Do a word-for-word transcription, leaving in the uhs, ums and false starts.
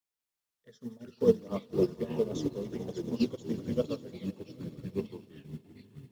Es un marco en la actuación de las subordinadas músicas dirigidas al ritmo.